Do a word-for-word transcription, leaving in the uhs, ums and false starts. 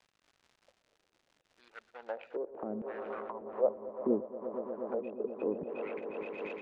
When I short time, what?